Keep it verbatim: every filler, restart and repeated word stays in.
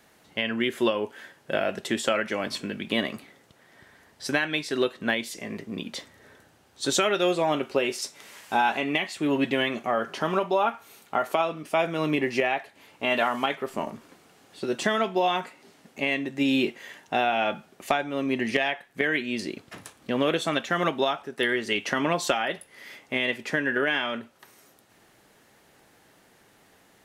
and reflow uh, the two solder joints from the beginning. So that makes it look nice and neat. So solder those all into place, uh, and next we will be doing our terminal block, our five millimeter jack, and our microphone. So the terminal block and the uh, five millimeter jack, very easy. You'll notice on the terminal block that there is a terminal side, and if you turn it around,